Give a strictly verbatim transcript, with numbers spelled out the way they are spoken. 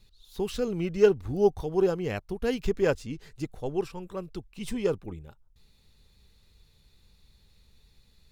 Social মিডিয়ার ভুয়ো খবরে আমি এতটাই ক্ষেপে আছি যে খবর সংক্রান্ত কিছুই আর পড়ি না।